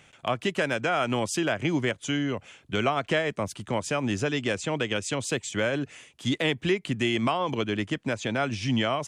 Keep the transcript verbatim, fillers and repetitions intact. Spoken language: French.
Hockey Canada a annoncé la réouverture de l'enquête en ce qui concerne les allégations d'agression sexuelle qui impliquent des membres de l'équipe nationale junior.